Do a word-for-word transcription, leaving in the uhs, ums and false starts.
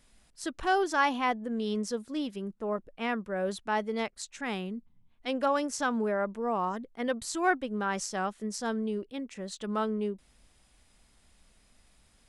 Suppose I had the means of leaving Thorpe Ambrose by the next train and going somewhere abroad and absorbing myself in some new interest among new